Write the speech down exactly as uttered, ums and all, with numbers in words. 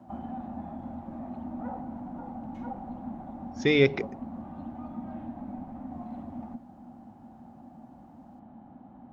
Sí, es que